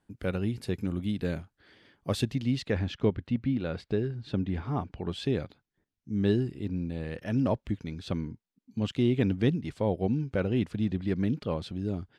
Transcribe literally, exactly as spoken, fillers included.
batteriteknologi der, og så de lige skal have skubbet de biler afsted, som de har produceret, med en øh, anden opbygning, som måske ikke er nødvendig for at rumme batteriet, fordi det bliver mindre og så videre.